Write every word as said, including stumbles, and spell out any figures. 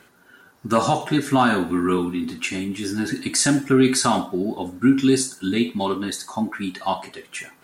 The Hockley Flyover Road interchange is an exemplary example of brutalist late-modernist concrete architecture.